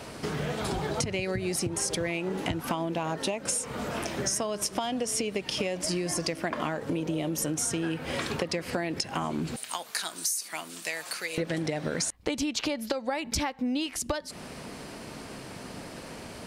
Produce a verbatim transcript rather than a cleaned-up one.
Today we're using string and found objects. So it's fun to see the kids use the different art mediums and see the different um, outcomes from their creative endeavors. They teach kids the right techniques, but